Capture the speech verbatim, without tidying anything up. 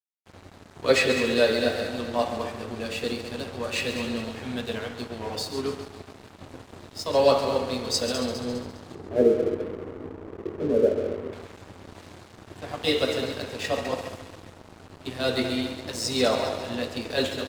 وأشهد أن لا إله إلا الله وحده لا شريك له وأشهد أن محمدًا عبده ورسوله صلوات ربي وسلامه عليه. أما بعد، فحقيقة أتشرف بهذه الزيارة التي ألتقي